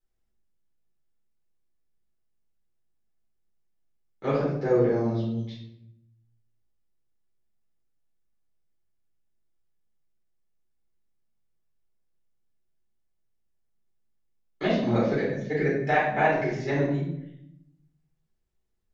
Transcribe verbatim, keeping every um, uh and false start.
واخد الدوري، اه مظبوط. ماشي، ما هو فكرة فكرة تع- بعد كريستيانو دي.